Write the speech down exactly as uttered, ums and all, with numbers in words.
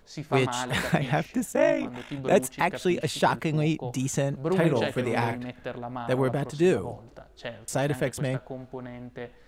Which, I have to say, that's actually a shockingly decent title for the act that we're about to do. Side Effects Man.